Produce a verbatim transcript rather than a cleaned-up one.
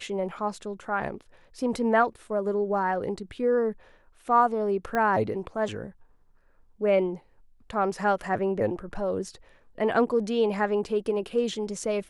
and hostile triumph seemed to melt for a little while into pure fatherly pride and pleasure. When, Tom's health having been proposed, and Uncle Dean having taken occasion to say a